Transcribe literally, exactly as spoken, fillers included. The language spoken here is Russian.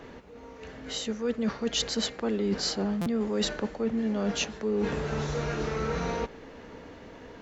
сегодня хочется спалиться невой спокойной ночи был